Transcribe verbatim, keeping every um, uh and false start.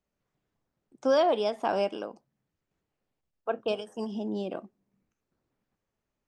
Tú deberías saberlo, porque eres ingeniero.